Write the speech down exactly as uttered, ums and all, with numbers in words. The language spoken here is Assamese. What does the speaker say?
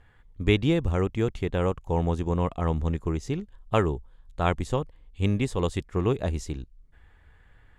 বেদীয়ে ভাৰতীয় থিয়েটাৰত কৰ্মজীৱনৰ আৰম্ভণি কৰিছিল আৰু তাৰ পিছত হিন্দী চলচ্চিত্ৰলৈ আহিছিল।